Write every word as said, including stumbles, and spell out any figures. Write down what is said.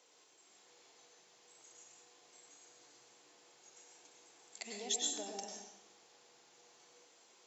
Конечно, дата.